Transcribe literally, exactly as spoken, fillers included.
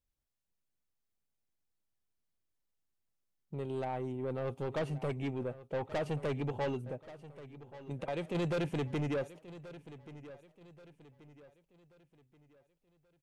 من اللعيبه، انا ما اتوقعش انت هتجيبه ده، ما اتوقعش انت هتجيبه خالص ده. انت عرفت ان الدوري الفلبيني دي اصلا؟